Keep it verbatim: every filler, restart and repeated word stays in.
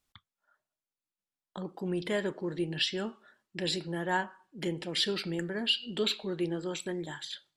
El Comitè de Coordinació designarà d'entre els seus membres dos coordinadors d'enllaç.